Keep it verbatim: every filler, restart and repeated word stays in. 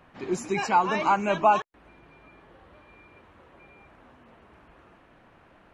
Islık çaldım anne bak.